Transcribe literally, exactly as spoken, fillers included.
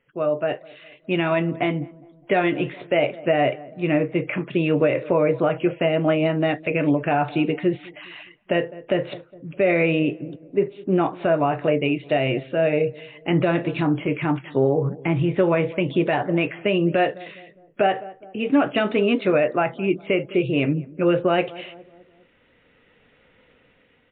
well, but, you know, and, and don't expect that, you know, the company you work for is like your family and that they're going to look after you, because that that's very, it's not so likely these days. So, and don't become too comfortable. And he's always thinking about the next thing, but, but he's not jumping into it. Like you said to him, it was like,